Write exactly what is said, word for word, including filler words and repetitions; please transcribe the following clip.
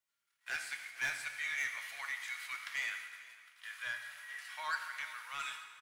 That's the, that's the beauty of a forty-two foot pin, is that it's hard for him to run it.